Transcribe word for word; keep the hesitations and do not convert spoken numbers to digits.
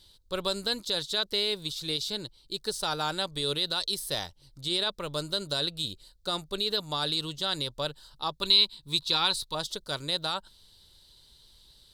प्रबंधन चर्चा ते विश्लेषण इक सालाना ब्यौरे दा हिस्सा ऐ जेह्‌ड़ा प्रबंधन दल गी कंपनी दे माली रुझानें पर अपने विचार स्पश्ट करने दा